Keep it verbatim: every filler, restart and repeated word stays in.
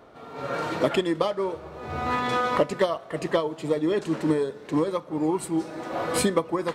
Lakini bado katika katika uchezaji wetu tume, tumeweza kuruhusu Simba kuweza